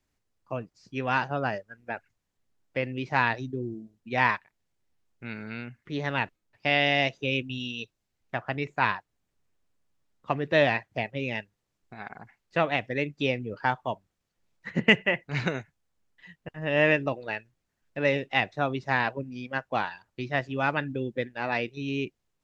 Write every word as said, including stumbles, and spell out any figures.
ของชีวะเท่าไหร่มันแบบเป็นวิชาที่ดูยากอะอืมพี่ถนัดแค่เคมีกับคณิตศาสตร์คอมพิวเตอร์อะแถมให้งานอ่า ชอบแอบไปเล่นเกมอยู่ค่าคอม เออเป็นตรงนั้นก็เลยแอบชอบวิชาพวกนี้มากกว่าวิชาชีวะมันดูเป็นอะไรที่